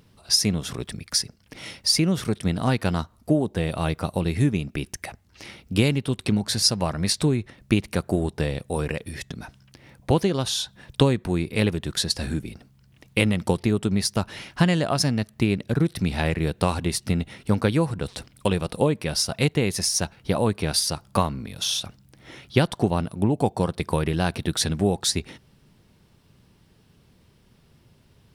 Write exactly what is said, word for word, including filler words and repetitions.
sinusrytmiksi. Sinusrytmin aikana Q T-aika oli hyvin pitkä. Geenitutkimuksessa varmistui pitkä Q T-oireyhtymä. Potilas toipui elvytyksestä hyvin. Ennen kotiutumista hänelle asennettiin rytmihäiriötahdistin, jonka johdot olivat oikeassa eteisessä ja oikeassa kammiossa. Jatkuvan glukokortikoidilääkityksen vuoksi